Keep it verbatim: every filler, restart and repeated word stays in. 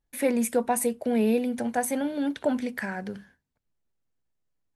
feliz que eu passei com ele, então tá sendo muito complicado.